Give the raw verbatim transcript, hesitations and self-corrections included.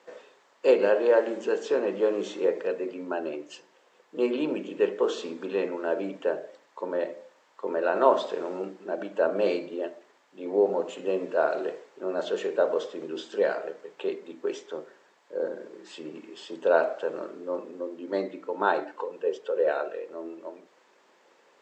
è la realizzazione dionisiaca dell'immanenza, nei limiti del possibile in una vita come, come la nostra, in una vita media di uomo occidentale, in una società post-industriale, perché di questo eh, si, si tratta, non, non, non dimentico mai il contesto reale, non, non